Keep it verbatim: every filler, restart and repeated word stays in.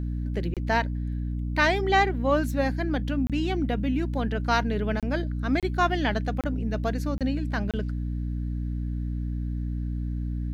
தெரிவித்தார். Daimler, Volkswagen மற்றும் B M W போன்ற கார் நிறுவனங்கள் அமெரிக்காவில் நடத்தப்படும் இந்த பரிசோதனையில் தங்களுக்கு